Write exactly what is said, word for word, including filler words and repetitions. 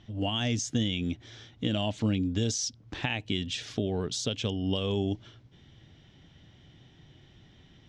wise thing in offering this package for such a low